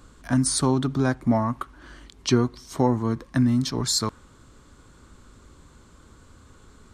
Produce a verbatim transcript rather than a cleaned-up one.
and saw the black mark jerk forward an inch or so.